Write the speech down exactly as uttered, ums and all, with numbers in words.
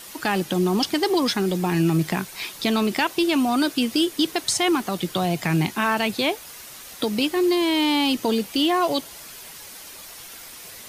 Το κάλυπτε ο νόμος και δεν μπορούσαν να τον πάνε νομικά. Και νομικά πήγε μόνο επειδή είπε ψέματα ότι το έκανε. Άραγε τον πήγανε η πολιτεία ότι